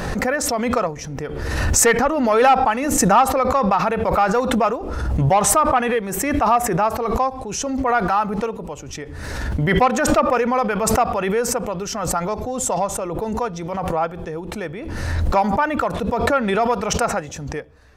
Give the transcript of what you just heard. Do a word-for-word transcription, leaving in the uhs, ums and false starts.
श्रमिक रहउछन्ते सेठारु मैला पानी सीधासलख बाहर पका जाउथबारु वर्षा पानी रे मिसी ताहा सीधासलख कुसुमपड़ा गाँ भितर को पशुछे। विपर्यस्त परिमल व्यवस्था परिवेश प्रदूषण सांगकु शह शह लोकंक जीवन प्रभावित हेउथिले भी कंपनी कर्तृपक्ष नीरव द्रष्टा साजिछन्ते।